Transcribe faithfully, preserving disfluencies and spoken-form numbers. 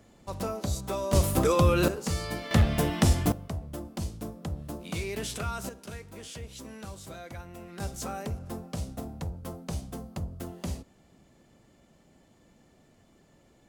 Jede Straße trägt Geschichten aus vergangener Zeit.